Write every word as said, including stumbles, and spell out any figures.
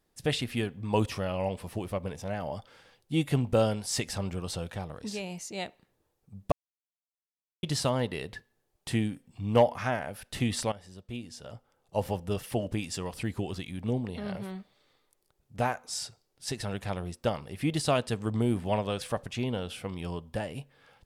especially if you're motoring along for forty-five minutes an hour, you can burn six hundred or so calories. Yes, yeah. But we decided to not have two slices of pizza off of the full pizza or three quarters that you would normally have. Mm-hmm. That's six hundred calories done. If you decide to remove one of those frappuccinos from your day,